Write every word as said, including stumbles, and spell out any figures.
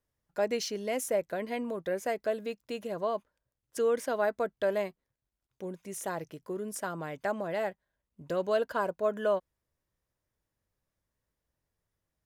म्हाका दिशिल्लें second hand motorcycle विकती घेवप चड सवाय पडटलें, पूण ती सारकी करून सांबाळटा म्हळ्यार डबल खार पडलो.